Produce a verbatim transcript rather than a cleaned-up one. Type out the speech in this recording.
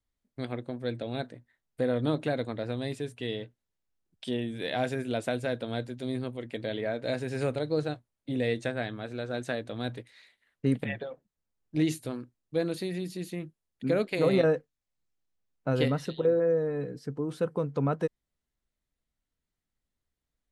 Mejor compro el tomate. Pero no, claro, con razón me dices que, que haces la salsa de tomate tú mismo porque en realidad haces es otra cosa y le echas además la salsa de tomate. Sí, po. Pero, listo. Bueno, sí, sí, sí, sí. Mm, Creo no, y que, ade- que además se puede, se puede usar con tomate